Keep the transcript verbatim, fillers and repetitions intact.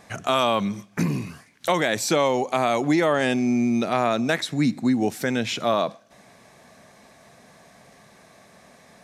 Um, okay, so uh, we are in, uh, next week we will finish up